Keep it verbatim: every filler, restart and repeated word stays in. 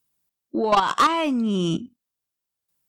我爱你。